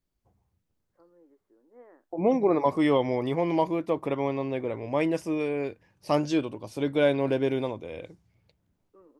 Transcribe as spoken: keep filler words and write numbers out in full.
寒いですよね。モンゴルの真冬はもう日本の真冬とは比べ物にならないぐらい、もうマイナスさんじゅうどとかそれぐらいのレベルなので、うんうん